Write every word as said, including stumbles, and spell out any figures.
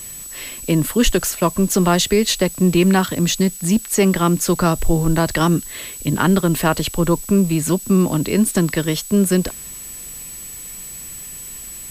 In Frühstücksflocken zum Beispiel steckten demnach im Schnitt siebzehn Gramm Zucker pro hundert Gramm. In anderen Fertigprodukten wie Suppen und Instantgerichten sind